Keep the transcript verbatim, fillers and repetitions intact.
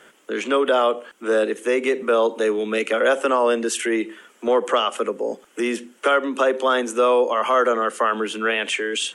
There's no doubt that if they get built, they will make our ethanol industry more profitable. These carbon pipelines, though, are hard on our farmers and ranchers.